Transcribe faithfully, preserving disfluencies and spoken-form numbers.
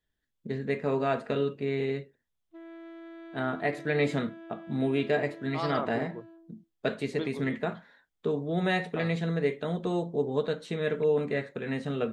जैसे देखा होगा आजकल के एक्सप्लेनेशन, मूवी का हाँ एक्सप्लेनेशन हाँ आता है बिल्कुल पच्चीस से तीस बिल्कुल मिनट का। बिल्कुल। तो वो मैं हाँ एक्सप्लेनेशन में देखता हूँ, तो वो बहुत अच्छी मेरे को उनके एक्सप्लेनेशन